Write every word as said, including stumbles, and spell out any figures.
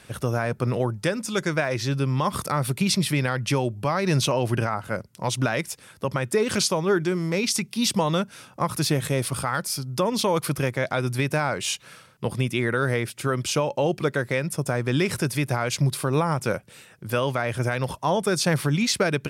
Zegt dat hij op een ordentelijke wijze de macht aan verkiezingswinnaar Joe Biden zal overdragen. Als blijkt dat mijn tegenstander de meeste kiesmannen achter zich heeft vergaard, dan zal ik vertrekken uit het Witte Huis. Nog niet eerder heeft Trump zo openlijk erkend dat hij wellicht het Witte Huis moet verlaten. Wel weigert hij nog altijd zijn verlies bij de